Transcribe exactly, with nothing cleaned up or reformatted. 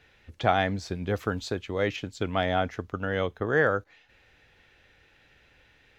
times in different situations in my entrepreneurial career.